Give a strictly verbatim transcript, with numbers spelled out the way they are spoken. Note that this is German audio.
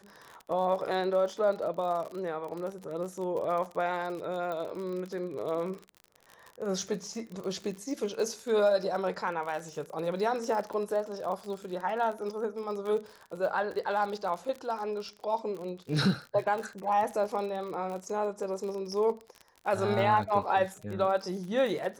auch in Deutschland. Aber ja, warum das jetzt alles so auf Bayern äh, mit dem ähm, spezi spezifisch ist für die Amerikaner, weiß ich jetzt auch nicht. Aber die haben sich halt grundsätzlich auch so für die Highlights interessiert, wenn man so will. Also alle, alle haben mich da auf Hitler angesprochen und da ganz begeistert von dem äh, Nationalsozialismus und so. Also ah, mehr noch als okay, die ja. Leute hier jetzt.